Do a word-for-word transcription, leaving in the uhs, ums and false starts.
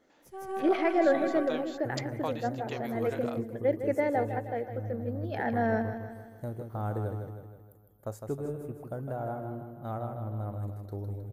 دي الحاجة الوحيدة اللي ممكن احس بالذنب عشانها، لكن غير كده لو حتى يتخصم مني انا ആടുകൾ ഫസ്റ്റ് ഫ്ലിപ്കാർട്ടിൻ്റെ ആടാണ് ആടാണെന്നാണ് എനിക്ക് തോന്നിയത്.